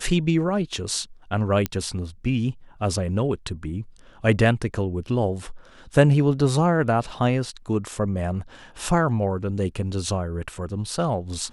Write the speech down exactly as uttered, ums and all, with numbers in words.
If he be righteous, and righteousness be, as I know it to be, identical with love, then he will desire that highest good for men far more than they can desire it for themselves.